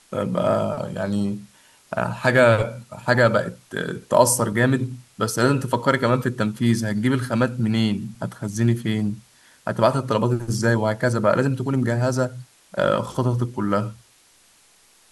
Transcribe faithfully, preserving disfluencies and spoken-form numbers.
بقى يعني حاجة حاجة بقت تأثر جامد. بس لازم تفكري كمان في التنفيذ، هتجيب الخامات منين، هتخزني فين، هتبعت الطلبات ازاي، وهكذا بقى لازم تكوني مجهزة آه، خططك كلها.